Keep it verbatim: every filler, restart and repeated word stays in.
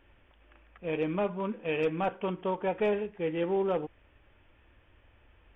Eres más, bon... Eres más tonto que aquel que llevó la...